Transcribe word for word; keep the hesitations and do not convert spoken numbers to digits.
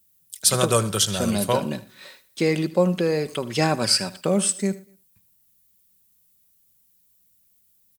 Στον το, Αντώνη το συνάδελφο. Αντώνη. Και λοιπόν το, το διάβασε αυτός και